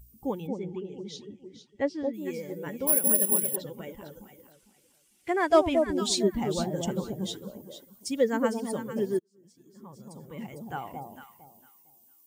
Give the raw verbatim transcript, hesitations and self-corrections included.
过年限定零食，但是也蛮多人会在过年的时候拜它的。干纳豆并不是台湾的传统零食，基本上它是从日治时期，然后呢从北海道